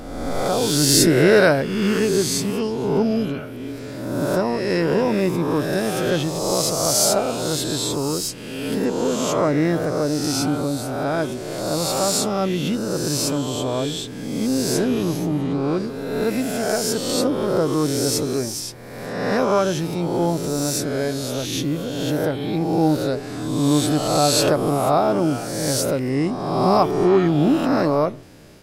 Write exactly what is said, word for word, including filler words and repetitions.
Alzeira, irreversível. Então é realmente importante que a gente possa passar para as pessoas que depois dos quarenta, quarenta e cinco anos de idade, elas façam a medida da pressão dos olhos e um exame no fundo do olho para verificar se são portadores dessa doença. E agora a gente encontra na Assembleia Legislativa, a gente encontra nos deputados que aprovaram esta lei um apoio muito maior